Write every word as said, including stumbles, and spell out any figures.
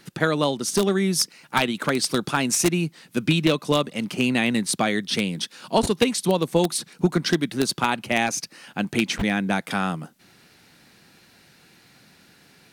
the Parallel Distilleries, I D Chrysler Pine City, the B-Dale Club, and K nine Inspired Change. Also, thanks to all the folks who contribute to this podcast on patreon dot com.